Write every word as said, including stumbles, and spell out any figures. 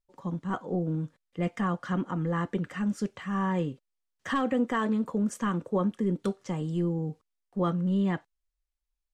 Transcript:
ของพระองค์และกล่าวคำอำลาเป็นครั้งสุดท้ายข่าวดังกล่าวยังคงสร้างความตื่นตกใจอยู่ความเงียบ